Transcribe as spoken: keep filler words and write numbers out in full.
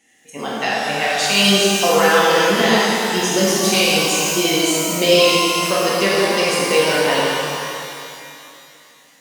Anything like that. They have chains around their neck. These links of chains is made from the different things that they learn how to do.